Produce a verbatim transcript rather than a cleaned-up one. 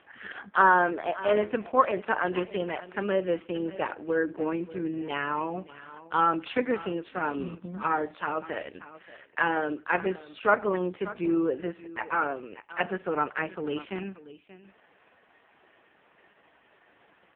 Um, and it's important to understand that some of the things that we're going through now um, trigger things from mm-hmm. our childhood. Um, I've been struggling to do this um, episode on isolation.